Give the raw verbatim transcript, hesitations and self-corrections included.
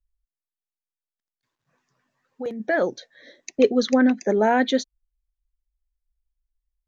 When built, it was one of the largest